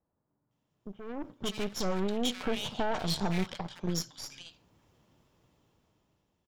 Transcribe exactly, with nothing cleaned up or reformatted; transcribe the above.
James Puthucheary, Chris Ho and Thomas Oxley.